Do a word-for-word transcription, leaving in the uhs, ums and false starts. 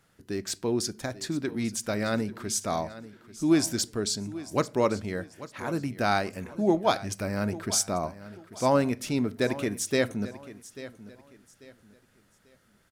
They expose a tattoo that reads Dayani Cristal. Who is this person? What brought him here? How did he die? And who or what is Dayani Cristal? Following a team of dedicated staff from the